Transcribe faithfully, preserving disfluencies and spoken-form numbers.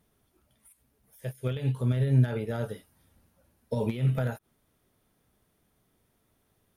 Se suelen comer en Navidades o bien para